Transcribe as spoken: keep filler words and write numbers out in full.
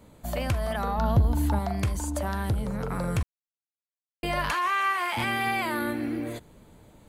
Feel it all from this time on. Yeah, I am